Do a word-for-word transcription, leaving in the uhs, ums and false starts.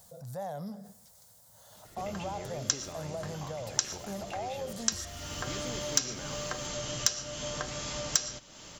them, unwrap him, and let him go. In all of these...